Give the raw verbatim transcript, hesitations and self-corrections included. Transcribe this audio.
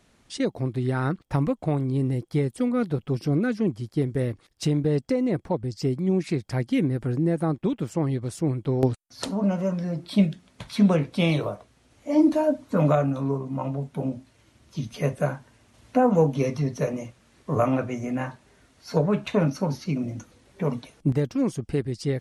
she Konduyang, Tamba Kong ne Ge Zunga de Duzhong Najun Di Genbe, Genbe Dene Pobe Je Nyungshi Taki Meber Nedan Dudu Song Yuba Sundu. Suna de Kim Kimbal Genwa. Enta Zunga no Mambu Tung Jiketa, Tabo Gedutane, Langa Bedina, Sobo Chun Sur Signindo. De Junsu Pepe